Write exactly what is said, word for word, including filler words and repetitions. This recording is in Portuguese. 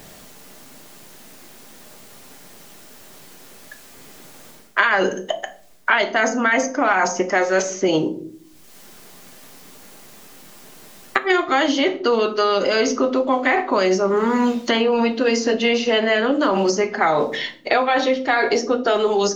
Ah, ai, tá as mais clássicas assim. Ah, eu gosto de tudo. Eu escuto qualquer coisa. Não tenho muito isso de gênero, não, musical. Eu gosto de ficar escutando música